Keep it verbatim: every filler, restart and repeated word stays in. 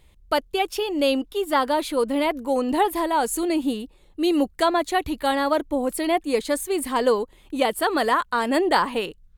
पत्त्याची नेमकी जागा शोधण्यात गोंधळ झाला असूनही मी मुक्कामाच्या ठिकाणावर पोहोचण्यात यशस्वी झालो याचा मला आनंद आहे.